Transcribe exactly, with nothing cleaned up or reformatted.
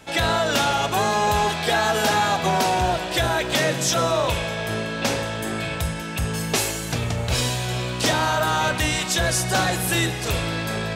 Cala boca, la boca che c'ho, Chiara dice stai zitto.